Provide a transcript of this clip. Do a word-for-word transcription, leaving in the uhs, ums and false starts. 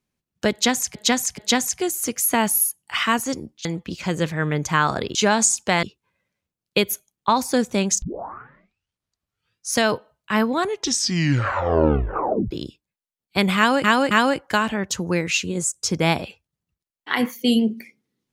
But Jessica, Jessica, Jessica's success hasn't been because of her mentality, just been, it's also thanks to. So I wanted to see how and how it, how it, how it got her to where she is today. I think